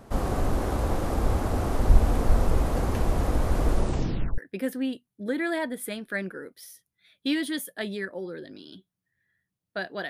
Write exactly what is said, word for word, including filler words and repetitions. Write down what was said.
Because we literally had the same friend groups. He was just a year older than me, but whatever.